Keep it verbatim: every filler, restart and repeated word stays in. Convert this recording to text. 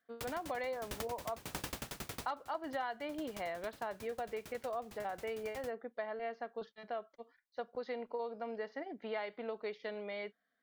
ना बड़े वो अब अब अब ज्यादा ही है, अगर शादियों का देखे तो अब ज्यादा ही है, जबकि पहले ऐसा कुछ नहीं था। अब तो सब कुछ इनको एकदम जैसे वीआईपी लोकेशन में